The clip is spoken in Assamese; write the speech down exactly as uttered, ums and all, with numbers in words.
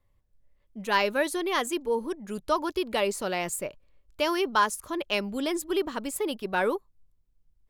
ড্ৰাইভাৰজনে আজি বহুত দ্ৰুতগতিত গাড়ী চলাই আছে। তেওঁ এই বাছখন এম্বুলেঞ্চ বুলি ভাবিছে নেকি বাৰু?